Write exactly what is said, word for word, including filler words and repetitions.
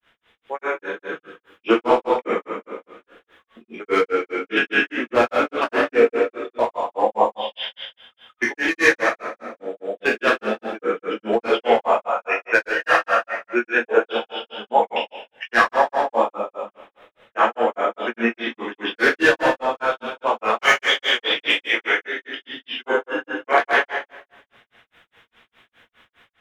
Je pense que l'effectif de la travail c'est compliqué. On sait bien que c'est une rotation avec la deuxième avec l'équipe, je veux dire,